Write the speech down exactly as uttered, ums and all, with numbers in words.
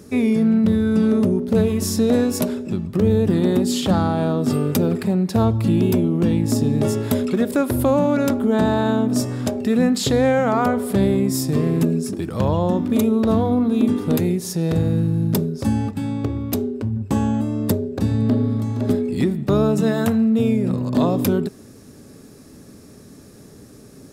In new places, the British Isles or the Kentucky races. But if the photographs didn't share our faces, they'd all be lonely places. If Buzz and Neil offered